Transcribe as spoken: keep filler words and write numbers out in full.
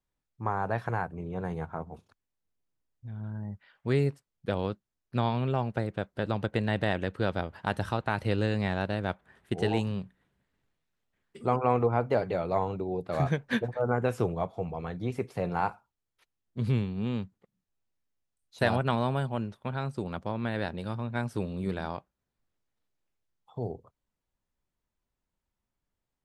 มาได้ขนาดนี้อะไรเงี้ยครับผมใช่อุ๊ยเดี๋ยวน้องลองไปแบบไปลองไปเป็นนายแบบเลยเผื่อแบบอาจจะเข้าตาเทเลอร์ไงแล้วได้แบบฟิชเจอริง โอ้ลองลองดูครับเดี๋ยวเดี๋ยวลองดูแต่ว่าเทเลอร์น่าจะสูงกว่าผมประมาณยี่สิบเซนละอือหือแสดงว่าน้ใช่องต้องเป็นคนค่อนข้างสูงนะเพราะว่าในแบบนี้ก็ค่อนข้างสูงอยู่แล้วโห